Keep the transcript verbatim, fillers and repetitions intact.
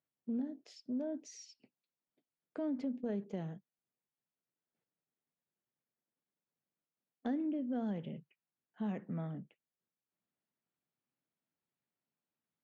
Let's let's contemplate that. Undivided heart mind.